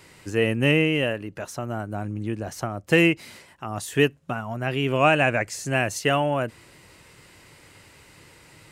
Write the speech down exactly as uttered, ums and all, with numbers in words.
aînés, les personnes dans, dans le milieu de la santé. Ensuite, ben, on arrivera à la vaccination